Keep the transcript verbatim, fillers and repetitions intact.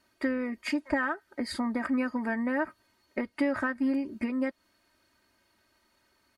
de Chita et son dernier gouverneur était Ravil Gunyat.